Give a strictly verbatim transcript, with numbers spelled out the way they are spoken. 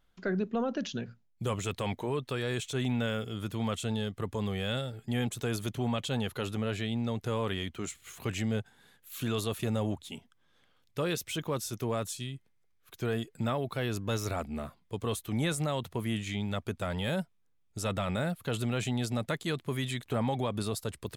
dyplomatycznych. Dobrze, Tomku, to ja jeszcze inne wytłumaczenie proponuję. Nie wiem, czy to jest wytłumaczenie, w każdym razie inną teorię i tu już wchodzimy w filozofię nauki. To jest przykład sytuacji, w której nauka jest bezradna. Po prostu nie zna odpowiedzi na pytanie zadane, w każdym razie nie zna takiej odpowiedzi, która mogłaby zostać